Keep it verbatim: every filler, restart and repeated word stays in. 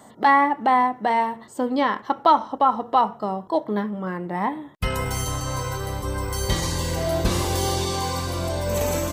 ba ba ba sonya hapa hapa hapa có cục nàng màn ra